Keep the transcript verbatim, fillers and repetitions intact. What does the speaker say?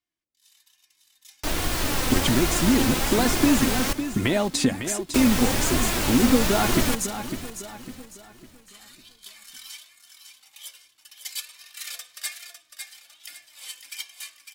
which makes you less busy. Mail checks, invoices, legal documents.